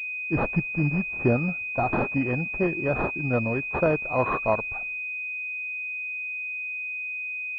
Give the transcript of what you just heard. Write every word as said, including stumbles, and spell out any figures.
Es gibt Indizien, dass die Ente erst in der Neuzeit ausstarb.